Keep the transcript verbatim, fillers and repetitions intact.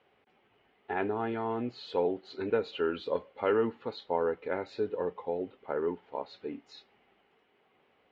Anions, salts, and esters of pyrophosphoric acid are called pyrophosphates.